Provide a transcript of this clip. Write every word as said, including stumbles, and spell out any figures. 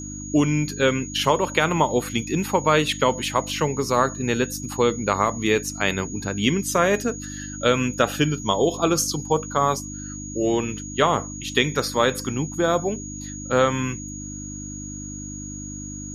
Und ähm, schau doch gerne mal auf LinkedIn vorbei. Ich glaube, ich habe es schon gesagt in den letzten Folgen, da haben wir jetzt eine Unternehmensseite. Ähm, da findet man auch alles zum Podcast. Und ja, ich denke, das war jetzt genug Werbung. Ähm,